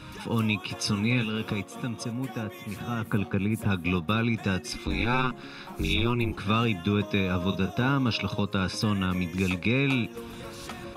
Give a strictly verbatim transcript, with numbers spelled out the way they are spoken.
עוני קיצוני על רקע הצטמצמות התמיכה הכלכלית הגלובלית הצפויה. מיליונים כבר איבדו את עבודתם, השלכות האסון המתגלגל.